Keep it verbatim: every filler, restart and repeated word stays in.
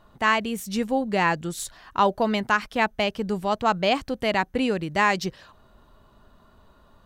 divulgados. Ao comentar que a P E C do voto aberto terá prioridade,